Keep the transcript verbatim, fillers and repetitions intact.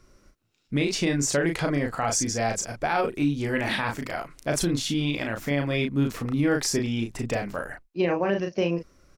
Mei Tian started coming across these ads about a year and a half ago. That's when she and her family moved from New York City to Denver. You know, one of the things